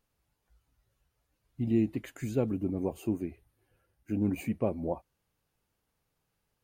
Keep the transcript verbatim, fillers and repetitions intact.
Il est excusable de m'avoir sauvé, je ne le suis pas, moi.